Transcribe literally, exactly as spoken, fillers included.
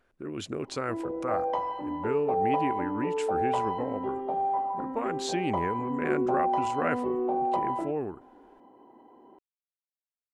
There was no time for thought, and Bill immediately reached for his revolver. But upon seeing him, the man dropped his rifle and came forward.